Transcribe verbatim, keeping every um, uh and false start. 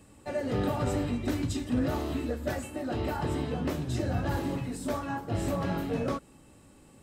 Le cose che dici, tu occhi, le feste, la casa, gli amici, la radio che suona da sola però